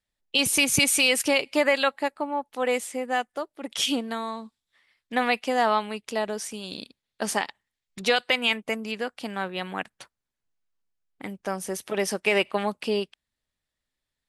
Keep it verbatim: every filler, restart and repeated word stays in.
Y sí, sí, sí, es que quedé loca como por ese dato porque no, no me quedaba muy claro si, o sea, yo tenía entendido que no había muerto. Entonces, por eso quedé como que,